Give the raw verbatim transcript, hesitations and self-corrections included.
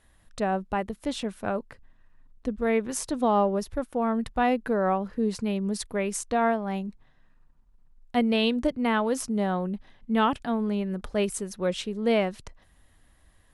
of by the fisherfolk. The bravest of all was performed by a girl whose name was Grace Darling, a name that now is known not only in the places where she lived,